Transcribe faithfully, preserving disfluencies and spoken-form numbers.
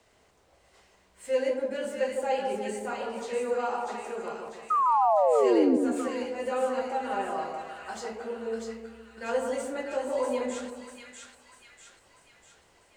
Filip byl z Betsaidy, města Ondřejova a Petrova. Filip zase vyhledal Natanaela a řekl mu, nalezli jsme toho, o němž